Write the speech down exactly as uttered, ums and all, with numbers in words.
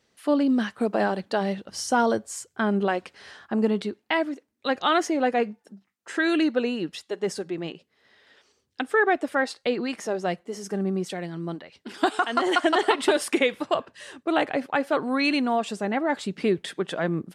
fully macrobiotic diet of salads and like, I'm going to do everything. Like, honestly, like I truly believed that this would be me. And for about the first eight weeks, I was like, this is going to be me starting on Monday. and, then, and then I just gave up. But like, I, I felt really nauseous. I never actually puked, which I'm